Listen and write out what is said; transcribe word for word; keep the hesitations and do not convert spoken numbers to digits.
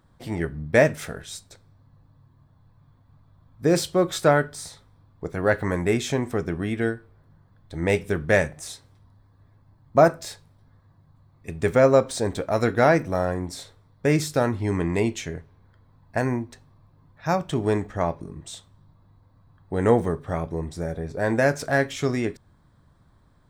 making your bed first. This book starts with a recommendation for the reader to make their beds, but it develops into other guidelines based on human nature and how to win problems. Win over problems, that is. And that's actually